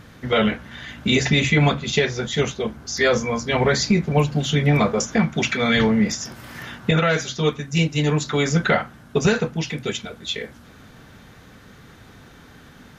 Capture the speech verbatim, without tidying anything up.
и так далее. И если еще ему отвечать за все, что связано с Днем России, то, может, лучше и не надо. Оставим Пушкина на его месте. Мне нравится, что в этот день день русского языка. Вот за это Пушкин точно отвечает.